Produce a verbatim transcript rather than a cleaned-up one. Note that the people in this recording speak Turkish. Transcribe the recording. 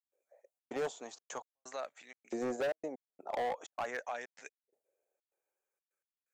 biliyorsun işte çok fazla film dizi izlerdim. O ayrı ayrı